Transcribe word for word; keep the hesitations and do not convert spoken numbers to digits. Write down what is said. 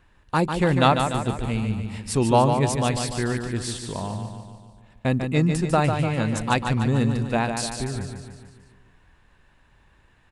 I care not for the pain, so long as my spirit is strong, and into thy hands I commend that spirit.